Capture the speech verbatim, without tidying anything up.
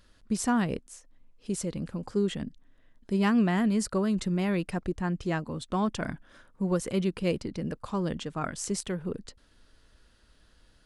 Besides, he said in conclusion, the young man is going to marry Capitan Tiago's daughter, who was educated in the college of our sisterhood.